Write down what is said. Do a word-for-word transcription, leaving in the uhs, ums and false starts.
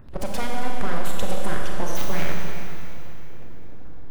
with a terminal point to the front of square.